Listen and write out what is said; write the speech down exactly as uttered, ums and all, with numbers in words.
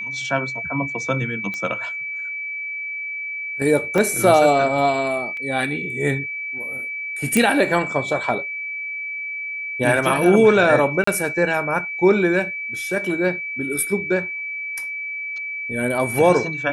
نص شعب اسمه محمد فصلني منه بصراحة. هي القصة المسلسل آه، يعني كتير عليها كمان خمستاشر حلقة. يعني كتير على اربع معقولة حلقات ربنا ساترها معاك كل ده بالشكل ده بالاسلوب ده؟ يعني تحس افوره. ان